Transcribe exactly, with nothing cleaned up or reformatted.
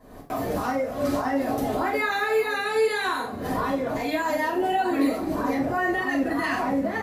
ஐயா இரநூறு எப்ப வந்தாலும்